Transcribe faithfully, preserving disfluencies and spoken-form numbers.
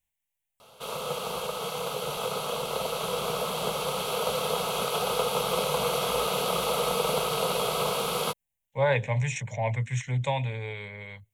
Ouais et puis en plus tu prends un peu plus le temps de